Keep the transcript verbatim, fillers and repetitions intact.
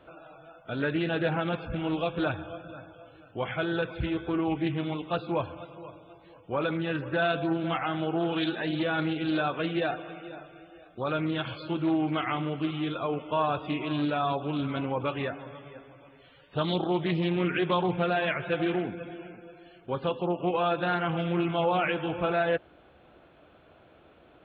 الذين دهمتهم الغفلة وحلت في قلوبهم القسوة ولم يزدادوا مع مرور الأيام إلا غيا ولم يحصدوا مع مضي الأوقات إلا ظلما وبغيا. تمر بهم العبر فلا يعتبرون وتطرق آذانهم المواعظ فلا